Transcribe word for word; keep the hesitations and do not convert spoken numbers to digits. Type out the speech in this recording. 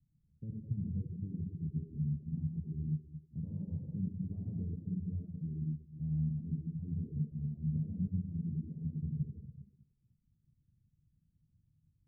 That's kind of what we're position, not really at all. And a lot of it indirectly uh, is either uh, embedded in one of the